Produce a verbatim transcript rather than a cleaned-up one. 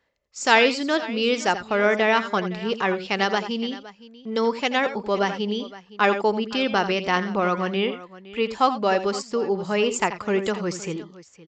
চাৰি জুনত মীৰ জাফৰৰ দ্বাৰা সন্ধি আৰু সেনাবাহিনী, নৌসেনাৰ উপবাহিনী আৰু কমিটিৰ বাবে দান বৰঙণিৰ পৃথক বয়বস্তু উভয়েই স্বাক্ষৰিত হৈছিল।